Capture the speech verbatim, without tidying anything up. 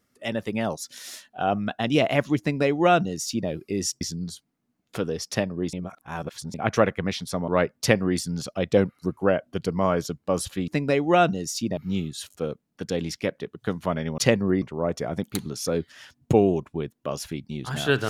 anything else. Um, and yeah, everything they run is, you know, is reasons for this ten reasons. I try to commission someone to write ten reasons I don't regret the demise of BuzzFeed. The thing they run is, you know, news for the Daily Skeptic, but couldn't find anyone ten reasons to write it. I think people are so bored with BuzzFeed news I now. should have